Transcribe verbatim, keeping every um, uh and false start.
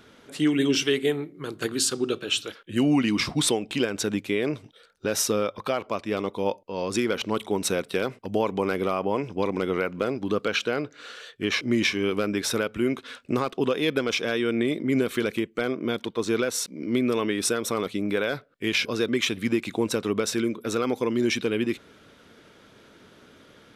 Július végén mentek vissza Budapestre. július huszonkilencedikén lesz a Kárpátiának a, az éves nagykoncertje a Barbanegrában, Barbanegra Redben, Budapesten, és mi is vendégszereplünk. Na hát oda érdemes eljönni mindenféleképpen, mert ott azért lesz minden, ami szemszállnak ingere, és azért mégis egy vidéki koncertről beszélünk, ezzel nem akarom minősíteni a vidéki